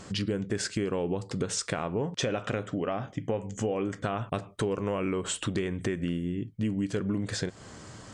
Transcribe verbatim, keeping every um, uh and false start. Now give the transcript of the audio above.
giganteschi robot da scavo. C'è la creatura tipo avvolta attorno allo studente di, di Witherbloom che se ne